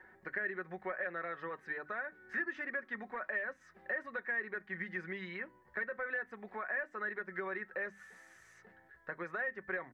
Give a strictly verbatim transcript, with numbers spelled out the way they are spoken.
Такая, ребят, буква N оранжевого цвета. Следующая, ребятки, буква S. S вот такая, ребятки, в виде змеи. Когда появляется буква S, она, ребята, говорит S. Такой, знаете, прям